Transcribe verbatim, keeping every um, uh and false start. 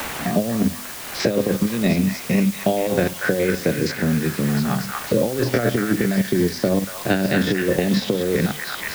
my own self-meaning in all that grace that is currently going on. So always try to reconnect to yourself uh, and to your own story and